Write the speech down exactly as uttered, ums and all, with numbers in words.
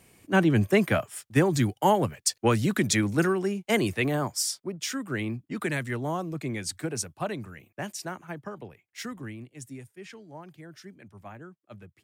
not even think of. They'll do all of it, while you can do literally anything else. With TruGreen, you can have your lawn looking as good as a putting green. That's not hyperbole. TruGreen is the official lawn care treatment provider of the